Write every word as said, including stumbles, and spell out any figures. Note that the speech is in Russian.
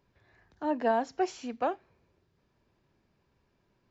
ага спасибо